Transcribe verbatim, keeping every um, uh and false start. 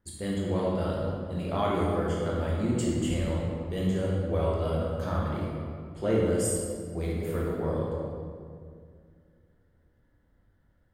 Binge Well Done in the audio version of my YouTube channel, Binge Well Done Comedy, playlist Waiting for the World.